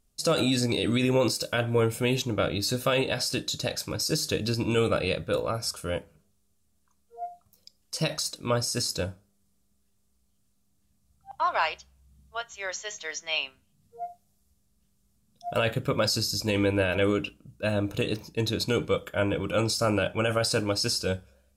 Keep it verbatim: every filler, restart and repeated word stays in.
Start using it, it really wants to add more information about you. So if I asked it to text my sister, it doesn't know that yet, but it'll ask for it. Text my sister. Alright. What's your sister's name? And I could put my sister's name in there, and I would um, put it into its notebook, and it would understand that whenever I said my sister,